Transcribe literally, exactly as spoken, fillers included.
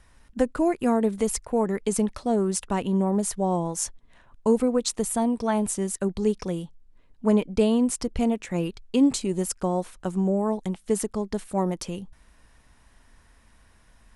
The courtyard of this quarter is enclosed by enormous walls, over which the sun glances obliquely, when it deigns to penetrate into this gulf of moral and physical deformity.